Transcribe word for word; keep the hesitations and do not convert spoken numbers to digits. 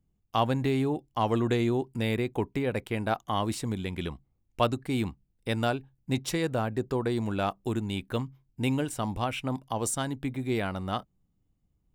അവന്റെയോ അവളുടെയോ നേരെ കൊട്ടിയടയ്ക്കേണ്ട ആവശ്യമില്ലെങ്കിലും പതുക്കെയും എന്നാൽ നിശ്ചയദാർഢ്യത്തോടെയുമുള്ള ഒരു നീക്കം നിങ്ങൾ സംഭാഷണം അവസാനിപ്പിക്കുകയാണെന്ന